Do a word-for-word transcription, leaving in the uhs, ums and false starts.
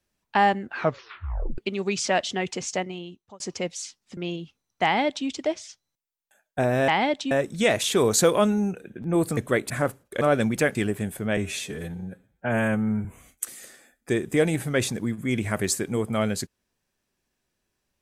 Um, have in your research noticed any positives for me there due to this? Uh, there, you... uh, yeah, sure. So on Northern Great to have an island, we don't deal with information. Um, the the only information that we really have is that Northern Ireland's